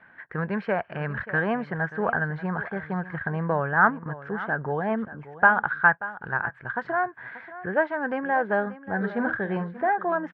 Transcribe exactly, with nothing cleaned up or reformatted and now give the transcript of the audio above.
אתם יודעים שמחקרים שנעשו על אנשים הכי הכי מצליחנים בעולם, מצאו שהגורם מספר אחת להצלחה שלהם, זה זה שהם יודעים לעזר לאנשים אחרים. זה הגורם